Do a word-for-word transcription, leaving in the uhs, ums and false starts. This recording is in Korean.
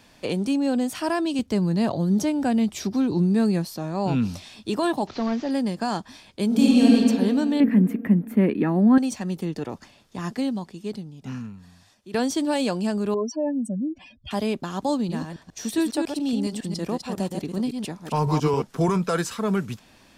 엔디미어는 사람이기 때문에 언젠가는 죽을 운명이었어요. 음. 이걸 걱정한 셀레네가 엔디미어는 젊음을 간직한 채 영원히 잠이 들도록 약을 먹이게 됩니다. 음. 이런 신화의 영향으로 서양에서는 달을 마법이나 주술적 힘이 있는 존재로 받아들이곤 했죠. 아, 그죠. 보름달이 사람을 믿